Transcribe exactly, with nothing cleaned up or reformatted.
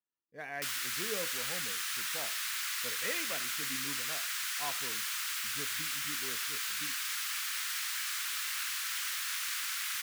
Yeah, I agree Oklahoma should fall. But if anybody should be moving up off of just beating people it's just a beat.